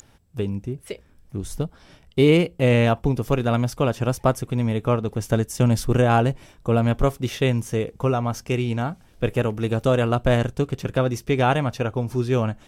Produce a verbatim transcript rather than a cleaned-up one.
venti, sì. Giusto? E eh, appunto fuori dalla mia scuola c'era spazio, quindi mi ricordo questa lezione surreale con la mia prof di scienze con la mascherina, perché era obbligatoria all'aperto, che cercava di spiegare ma c'era confusione,